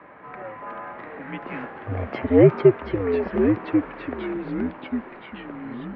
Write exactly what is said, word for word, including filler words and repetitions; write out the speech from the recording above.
Не теряйте оптимизм.